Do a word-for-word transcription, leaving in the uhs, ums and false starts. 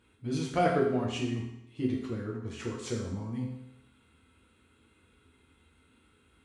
Missus Packard wants you, he declared with short ceremony.